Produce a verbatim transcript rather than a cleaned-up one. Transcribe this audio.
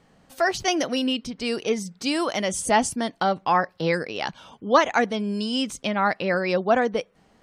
First thing that we need to do is do an assessment of our area. What are the needs in our area? What are the